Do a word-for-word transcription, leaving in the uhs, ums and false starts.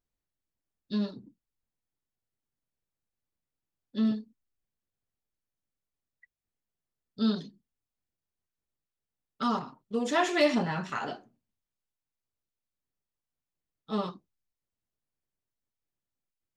嗯嗯嗯，啊，鲁川是不是也很难爬的？嗯